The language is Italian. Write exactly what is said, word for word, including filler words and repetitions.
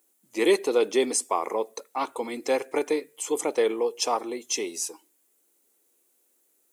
Diretta da James Parrott, ha come interprete suo fratello Charley Chase.